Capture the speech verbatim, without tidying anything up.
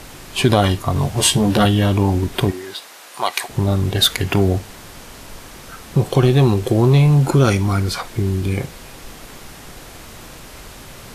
主題歌の星のダイアローグという、まあ、曲なんですけど、もうこれでもごねんぐらい前の作品で、